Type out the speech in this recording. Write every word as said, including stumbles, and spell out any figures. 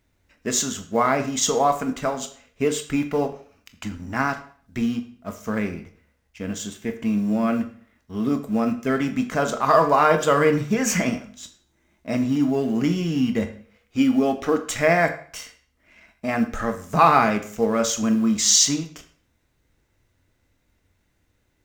This is why he so often tells his people, do not be afraid. Genesis fifteen one, Luke one thirty, because our lives are in his hands, and he will lead, he will protect, and provide for us when we seek